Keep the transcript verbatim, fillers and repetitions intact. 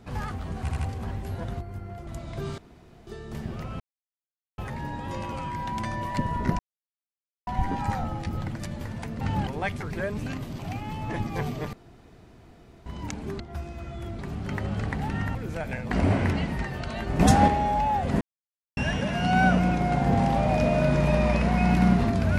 Electric engine? What is that now?